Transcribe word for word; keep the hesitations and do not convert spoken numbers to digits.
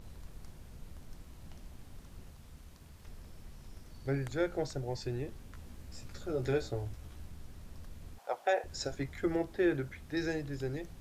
Bah, j'ai déjà commencé à me renseigner. C'est très intéressant. Après, ça fait que monter depuis des années, des années.